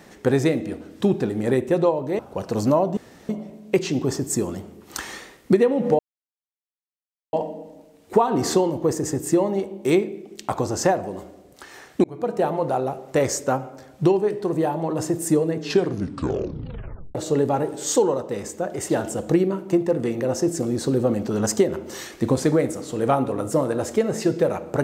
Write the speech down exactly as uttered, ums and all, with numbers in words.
Per esempio, tutte le mie reti ad oghe, quattro snodi e cinque sezioni. Vediamo un po' quali sono queste sezioni e a cosa servono. Dunque partiamo dalla testa, dove troviamo la sezione cervicale. A sollevare solo la testa e si alza prima che intervenga la sezione di sollevamento della schiena. Di conseguenza, sollevando la zona della schiena si otterrà